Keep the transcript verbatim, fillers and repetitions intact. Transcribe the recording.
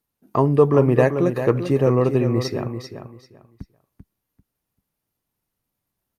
A un doble miracle que capgira l'ordre inicial.